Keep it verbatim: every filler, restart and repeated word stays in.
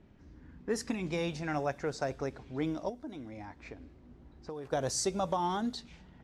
This can engage in an electrocyclic ring opening reaction. So we've got a sigma bond